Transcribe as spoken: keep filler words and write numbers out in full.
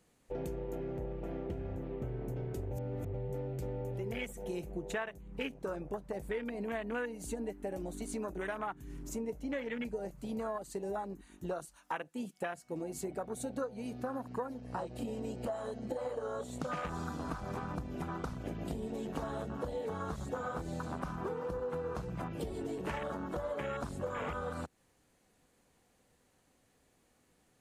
Tenés que escuchar esto en Posta F M en una nueva edición de este hermosísimo programa Sin Destino, y el único destino se lo dan los artistas, como dice Capusotto, y hoy estamos con Alquímica entre los dos. Alquímica entre los dos. Alquímica entre los dos.